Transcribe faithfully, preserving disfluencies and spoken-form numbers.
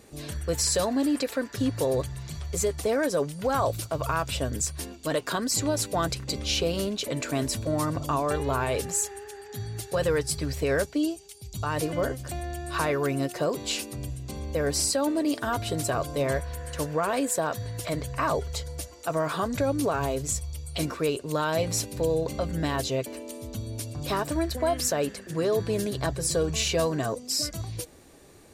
With so many different people, is that there is a wealth of options when it comes to us wanting to change and transform our lives. Whether it's through therapy, bodywork, hiring a coach, there are so many options out there to rise up and out of our humdrum lives and create lives full of magic. Catherine's website will be in the episode show notes.